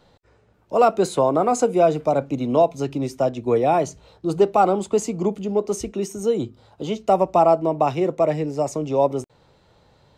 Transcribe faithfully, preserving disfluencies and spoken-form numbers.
Olá pessoal, na nossa viagem para Pirenópolis, aqui no estado de Goiás, nos deparamos com esse grupo de motociclistas aí. A gente estava parado numa barreira para a realização de obras.